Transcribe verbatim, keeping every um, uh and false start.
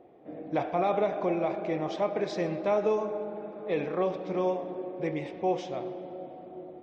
las palabras con las que nos ha presentado el rostro de mi esposa.